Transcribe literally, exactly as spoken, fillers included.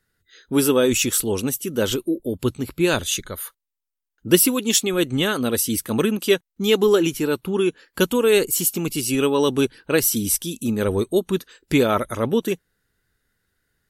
вызывающих сложности даже у опытных пиарщиков. До сегодняшнего дня на российском рынке не было литературы, которая систематизировала бы российский и мировой опыт пиар-работы